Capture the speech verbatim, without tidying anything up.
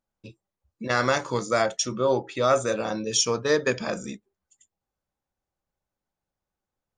نمک و زردچوبه و پیاز رنده شده بپزید.